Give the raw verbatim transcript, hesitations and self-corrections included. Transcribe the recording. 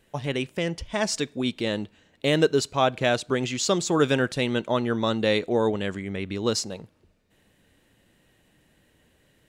had a fantastic weekend and that this podcast brings you some sort of entertainment on your Monday or whenever you may be listening.